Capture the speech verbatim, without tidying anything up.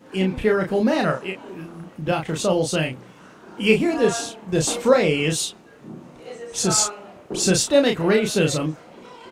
empirical manner. It, Doctor Sowell saying, you hear this, this phrase, sy- systemic racism,